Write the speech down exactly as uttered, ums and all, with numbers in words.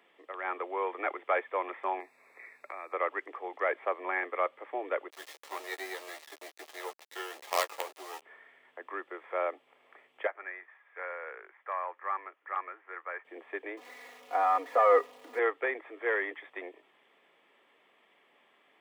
around the world, and that was based on a song uh, that I'd written called Great Southern Land, but I performed that with Richard Tognetti and the Sydney Symphony Orchestra and Taikos, who were a group of um, Japanese-style uh, drum, drummers that are based in Sydney. Um, so there have been some very interesting